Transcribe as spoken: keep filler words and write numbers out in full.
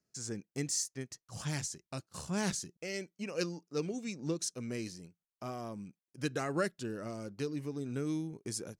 is an instant classic, a classic. And, you know, it, the movie looks amazing. Um, the director, uh, Denis Villeneuve, is, I